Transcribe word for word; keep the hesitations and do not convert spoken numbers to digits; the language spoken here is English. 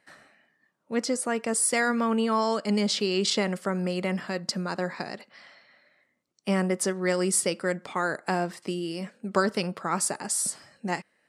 which is like a ceremonial initiation from maidenhood to motherhood. And it's a really sacred part of the birthing process that